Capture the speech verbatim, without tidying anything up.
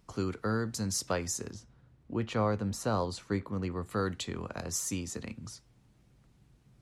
include herbs and spices, which are themselves frequently referred to as seasonings.